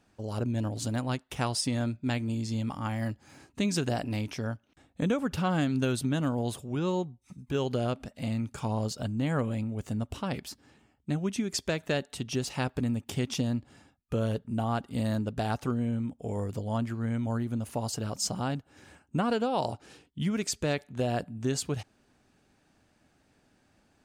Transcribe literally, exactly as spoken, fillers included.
a lot of minerals in it, like calcium, magnesium, iron, things of that nature. And over time, those minerals will build up and cause a narrowing within the pipes. Now, would you expect that to just happen in the kitchen, but not in the bathroom or the laundry room or even the faucet outside? Not at all. You would expect that this would